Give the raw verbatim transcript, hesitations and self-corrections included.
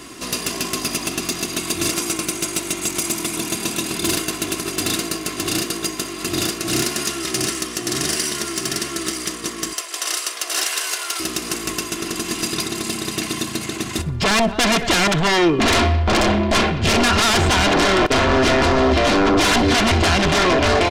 जान पहचान हो जीना आसान हो, जान पहचान हो